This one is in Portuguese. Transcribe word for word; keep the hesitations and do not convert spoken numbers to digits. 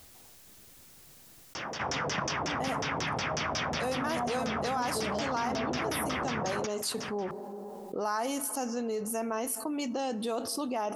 É, eu, eu, eu acho que lá é muito assim também, né? Tipo, lá nos Estados Unidos é mais comida de outros lugares